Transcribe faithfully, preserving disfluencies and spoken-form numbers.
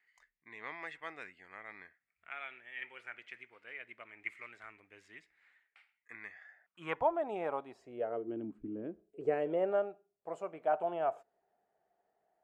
Ναι, η μάμα έχει πάντα δίκιο, άρα ναι. Άρα ναι, δεν μπορείς να πεις και τίποτε, γιατί είπαμε τυφλώνεις αν τον παίζεις. Ναι. Η επόμενη ερώτηση, αγαπημένοι μου φίλε, για εμένα προσωπικά τον εαυτό.